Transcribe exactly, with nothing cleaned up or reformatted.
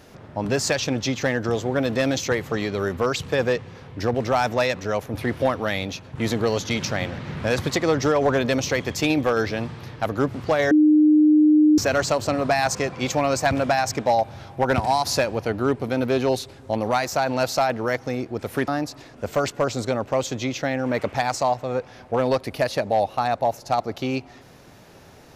On this session of G-Trainer drills, we're going to demonstrate for you the reverse pivot dribble drive layup drill from three-point range using Gorillas G-Trainer. Now this particular drill, we're going to demonstrate the team version, have a group of players, set ourselves under the basket, each one of us having a basketball. We're going to offset with a group of individuals on the right side and left side directly with the free lines. The first person is going to approach the G-Trainer, make a pass off of it. We're going to look to catch that ball high up off the top of the key.